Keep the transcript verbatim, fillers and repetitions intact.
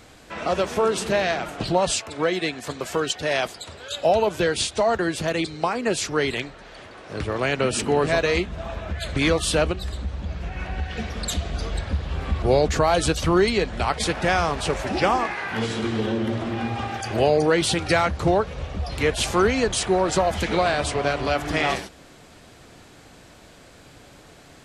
of the first half. Plus rating from the first half. All of their starters had a minus rating. As Orlando scores, had eight. Beal seven. Wall tries a three and knocks it down. So for John, Wall racing down court, gets free and scores off the glass with that left hand.